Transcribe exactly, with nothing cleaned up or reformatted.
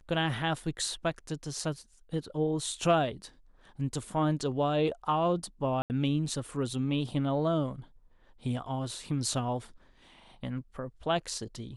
Could I have expected to set it all straight, and to find a way out by means of Razumihin alone? He asked himself in perplexity.